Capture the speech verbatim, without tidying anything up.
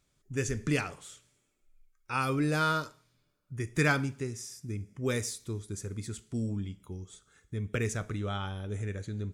desempleados. Habla de trámites, de impuestos, de servicios públicos, de empresa privada, de generación de